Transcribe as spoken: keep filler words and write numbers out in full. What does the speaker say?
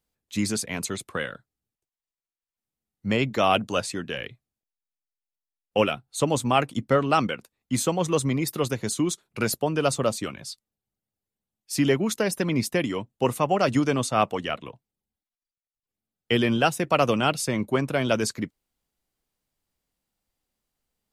Jesus answers prayer. May God bless your day. Hola, somos Mark y Pearl Lambert, y somos los ministros de Jesús Responde las Oraciones. Si le gusta este ministerio, por favor ayúdenos a apoyarlo. El enlace para donar se encuentra en la descripción.